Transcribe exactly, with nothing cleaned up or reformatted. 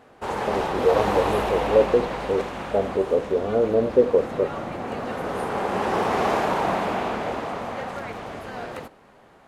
considerando muchos bloques es computacionalmente costoso.